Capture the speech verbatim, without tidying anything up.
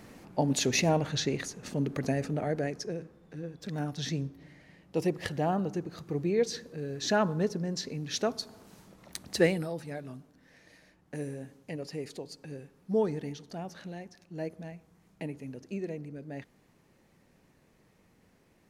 om het sociale gezicht van de Partij van de Arbeid uh, uh, te laten zien. Dat heb ik gedaan, dat heb ik geprobeerd, uh, samen met de mensen in de stad, tweeënhalf jaar lang. Uh, en dat heeft tot uh, mooie resultaten geleid, lijkt mij. En ik denk dat iedereen die met mij